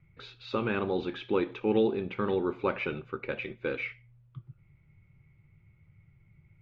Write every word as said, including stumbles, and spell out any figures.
Some animals exploit total internal reflection for catching fish.